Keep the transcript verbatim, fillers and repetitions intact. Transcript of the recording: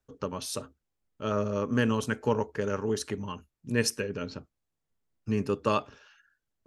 ottamassa öö, menoa sinne korokkeelle ruiskimaan nesteytänsä. Niin tota,